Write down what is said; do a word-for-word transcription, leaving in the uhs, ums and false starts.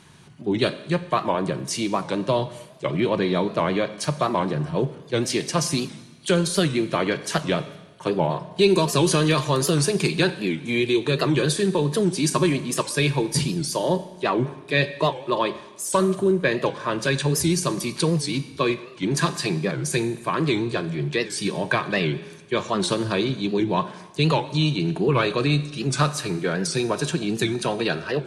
每日一百萬人次或更多。由於我哋有大約七百萬人口，因此測試將需要大約七日。佢話英國首相約翰遜星期一如預料嘅咁樣宣布終止十一月二十四號前所有嘅國內新冠病毒限制措施，甚至終止對檢測呈陽性反應人員嘅自我隔離。約翰遜喺議會話，英國依然鼓勵嗰啲檢測呈陽性或者出現症狀嘅人喺屋